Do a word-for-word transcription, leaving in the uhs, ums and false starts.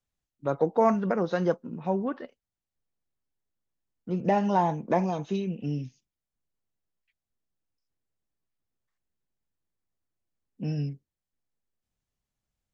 và có con bắt đầu gia nhập Hollywood ấy, nhưng đang làm đang làm phim. Ừ, ừ.